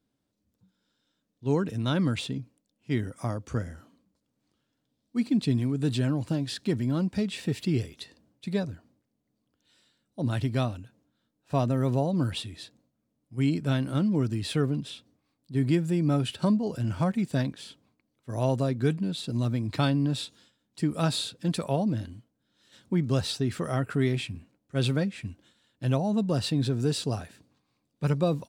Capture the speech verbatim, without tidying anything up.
Lord, in thy mercy, hear our prayer. We continue with the general thanksgiving on page fifty-eight, together. Almighty God, Father of all mercies, we, thine unworthy servants, do give thee most humble and hearty thanks for all thy goodness and loving kindness to us and to all men. We bless thee for our creation, preservation, and all the blessings of this life, but above